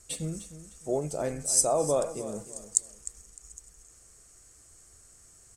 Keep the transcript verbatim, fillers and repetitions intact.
wohnt ein Zauber inne.